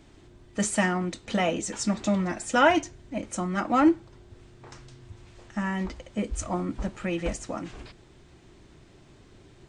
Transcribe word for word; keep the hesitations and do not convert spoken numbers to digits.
the sound plays. It's not on that slide, it's on that one, and it's on the previous one.